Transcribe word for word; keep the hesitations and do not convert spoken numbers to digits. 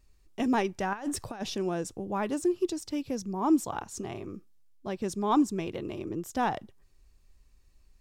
And my dad's question was, well, why doesn't he just take his mom's last name? Like his mom's maiden name instead?